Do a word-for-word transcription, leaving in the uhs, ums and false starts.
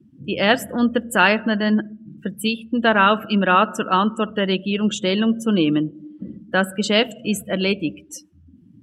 Die Erstunterzeichnenden verzichten darauf, im Rat zur Antwort der Regierung Stellung zu nehmen. Das Geschäft ist erledigt.